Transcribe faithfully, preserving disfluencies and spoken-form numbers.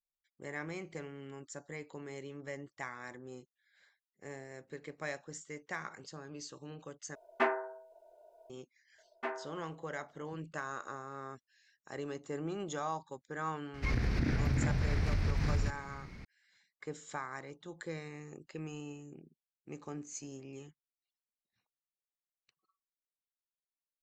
Veramente non, non saprei come reinventarmi, eh, perché poi a quest'età, insomma, hai visto comunque ho sempre sono ancora pronta a, a rimettermi in gioco, però mm, non saprei proprio cosa che fare. Tu che, che mi, mi consigli?